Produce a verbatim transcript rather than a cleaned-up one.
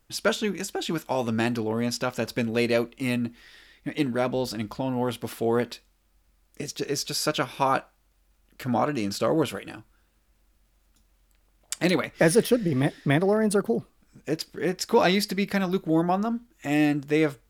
especially especially with all the Mandalorian stuff that's been laid out in you know, in Rebels and in Clone Wars before it. It's just, it's just such a hot commodity in Star Wars right now. Anyway, as it should be. Ma- Mandalorians are cool. It's it's cool. I used to be kind of lukewarm on them, and they have